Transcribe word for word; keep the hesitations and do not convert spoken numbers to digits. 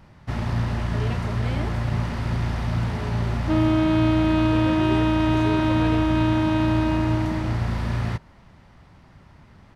salir a comer.